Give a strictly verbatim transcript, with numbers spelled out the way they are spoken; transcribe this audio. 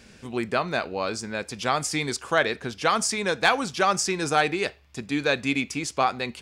dumb that was, and that to John Cena's credit, because John Cena, that was John Cena's idea, to do that D D T spot and then